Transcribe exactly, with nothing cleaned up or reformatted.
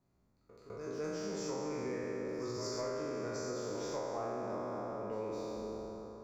But the intention was strongly made, was discouraging investors from stockpiling dollars.